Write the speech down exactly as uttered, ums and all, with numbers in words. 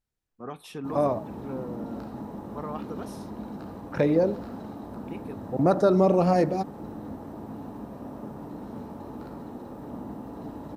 ما رحتش اللوكر اه. غير مره واحده بس. تخيل. ليه كده؟ ومتى المرة هاي بقى؟